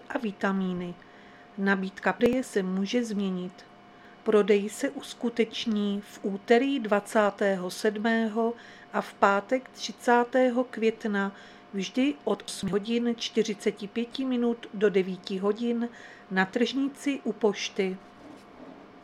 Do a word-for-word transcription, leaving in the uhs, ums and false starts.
a vitamíny. Nabídka prodeje se může změnit. Prodej se uskuteční v úterý dvacátého sedmého a v pátek třicátého května vždy od osm hodin čtyřicet pět minut do devět hodin na tržnici u pošty.